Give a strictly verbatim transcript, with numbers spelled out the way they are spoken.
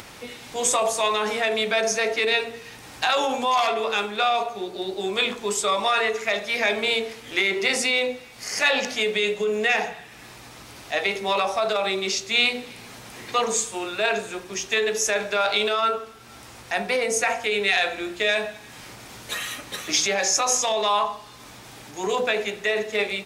توصف صناهي همي برزكرن او مال و املاك و ملك و سامانت خلقي همي لدزين خلقي بگنه اوید مالا خداری نشتی ترس و لرز و کشتن بسردا اینان ام بهن سحکه اینه ابلوکه اشتی هسته سالا گروپه که درکوی